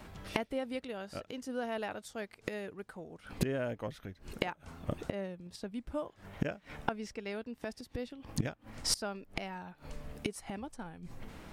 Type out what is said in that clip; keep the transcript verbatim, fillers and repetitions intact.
Ja, det er virkelig også. Ja. Indtil videre har jeg lært at trykke uh, record. Det er et godt skridt. Ja. ja. Øhm, så vi er på. Ja. Og vi skal lave den første special, ja. som er It's Hammer Time.